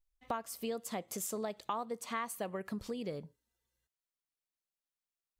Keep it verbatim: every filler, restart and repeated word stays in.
Box field type to select all the tasks that were completed.